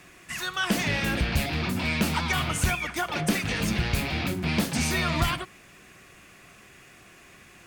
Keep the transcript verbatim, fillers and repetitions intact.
In my hand, I got myself a couple of tickets to see a rock.